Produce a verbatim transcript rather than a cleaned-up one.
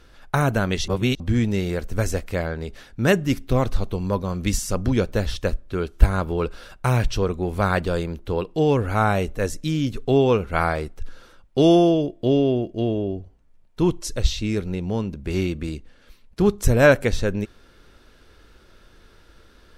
Ádám és Éva bűnéért vezekelni. Meddig tarthatom magam vissza buja testettől távol, ácsorgó vágyaimtól? All right, ez így all right. Ó, ó, ó, tudsz-e sírni, mondd, baby? Tudsz-e lelkesedni?